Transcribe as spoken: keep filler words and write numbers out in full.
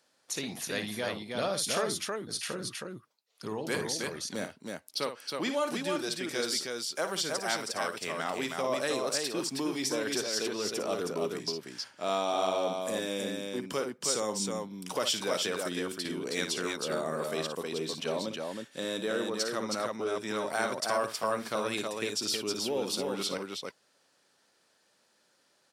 There you go. You go. No, it's no, true. It's true. It's true. It's true. They're all very, very yeah, yeah. So, so we wanted to we do this to do because, because ever since ever Avatar, Avatar came out, we thought, hey, let's do let's movies that are just similar to other to movies. movies. Um, um, and we put, we put some, some questions, questions out there for you to answer, answer on our Facebook, ladies and gentlemen. And everyone's coming up with, you know, Avatar, Tarn Cully, Dances with Wolves, and we're just like,